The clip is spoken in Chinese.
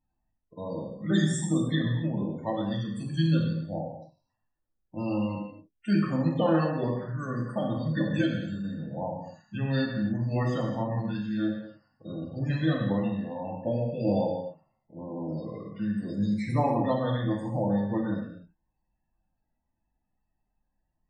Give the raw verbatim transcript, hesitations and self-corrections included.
呃，类似的店铺的它的一个租金的情况。嗯，这可能当然我只是看的很表面的一些内容啊，因为比如说像他们这些呃供应链管理啊，包括呃这个你提到的刚才那个很好的一个观点，